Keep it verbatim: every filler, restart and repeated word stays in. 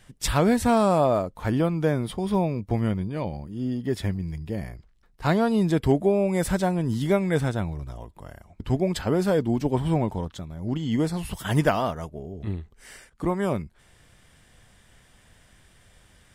자회사 관련된 소송 보면은요, 이게 재밌는 게, 당연히 이제 도공의 사장은 이강래 사장으로 나올 거예요. 도공 자회사의 노조가 소송을 걸었잖아요. 우리 이 회사 소속 아니다라고. 음. 그러면